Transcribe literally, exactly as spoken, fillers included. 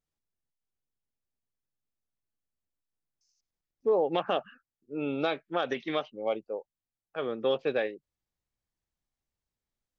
そう、まあ、うん、な、まあできますね、割と。多分同世代。